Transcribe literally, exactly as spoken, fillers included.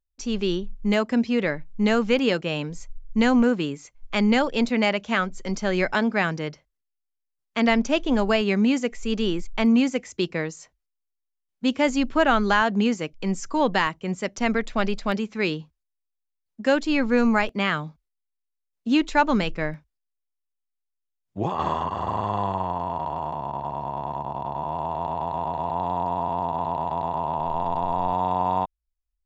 T V, no computer, no video games, no movies, and no internet accounts until you're ungrounded. And I'm taking away your music C Ds and music speakers. Because you put on loud music in school back in September twenty twenty-three. Go to your room right now. You troublemaker. Wow.